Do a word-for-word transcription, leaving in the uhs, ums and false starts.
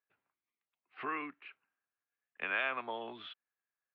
fruit and animals